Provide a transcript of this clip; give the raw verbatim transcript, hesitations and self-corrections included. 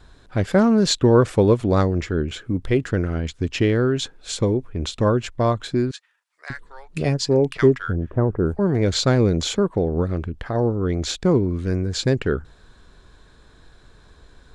I found the store full of loungers who patronized the chairs, soap and starch boxes, mackerel kits and counter, and counter, forming a silent circle round a towering stove in the center.